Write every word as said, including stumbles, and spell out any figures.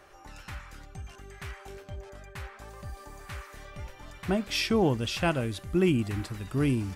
Make sure the shadows bleed into the green.